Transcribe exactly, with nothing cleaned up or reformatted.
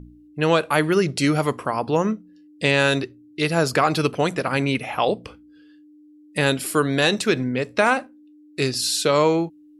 you know what, I really do have a problem and it has gotten to the point that I need help. And for men to admit that is so